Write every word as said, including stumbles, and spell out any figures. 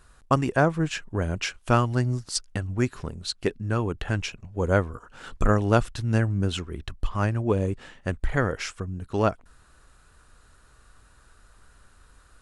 On the average ranch, foundlings and weaklings get no attention whatever, but are left in their misery to pine away and perish from neglect.